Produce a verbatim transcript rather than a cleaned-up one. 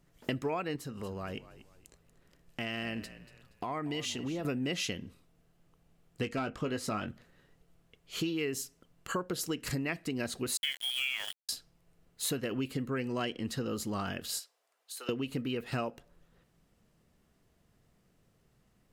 and brought into the light. And our mission, we have a mission that God put us on. He is purposely connecting us with so that we can bring light into those lives, so that we can be of help